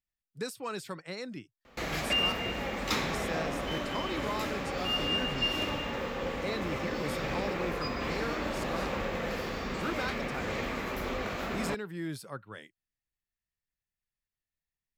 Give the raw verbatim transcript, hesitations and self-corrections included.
This one is from Andy. He says, the Tony Robbins of the interview. Andy here was all the way from Air Scotland. Drew McIntyre. These interviews are great.